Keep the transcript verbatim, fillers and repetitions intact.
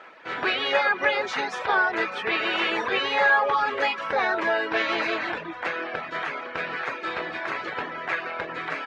We are branches on a tree, we are one big family.